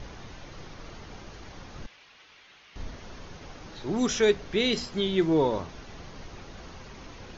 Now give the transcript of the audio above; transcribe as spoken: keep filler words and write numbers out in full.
слушать песни его.